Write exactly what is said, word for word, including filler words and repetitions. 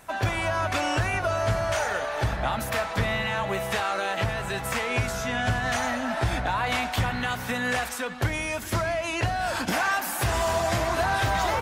Be a believer. I'm stepping out without a hesitation. I ain't got nothing left to be afraid of. I'm